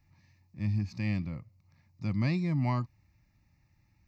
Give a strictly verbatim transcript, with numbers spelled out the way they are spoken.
in his stand-up. The Meghan Markle